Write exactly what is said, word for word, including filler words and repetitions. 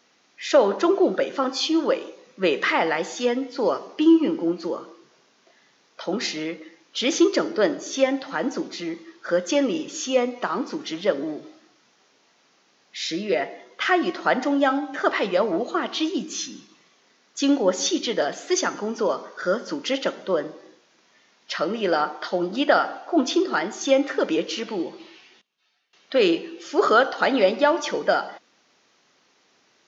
受中共北方区委委派来西安做兵运工作，同时执行整顿西安团组织和监理西安党组织任务。十月，他与团中央特派员吴化之一起，经过细致的思想工作和组织整顿，成立了统一的共青团西安特别支部，对符合团员要求的